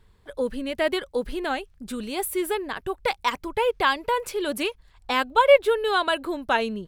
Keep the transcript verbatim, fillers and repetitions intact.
অভিনেতাদের অভিনয়ে Julius caesar নাটকটা এতটাই টানটান ছিল যে একবারের জন্যও আমার ঘুম পায়নি।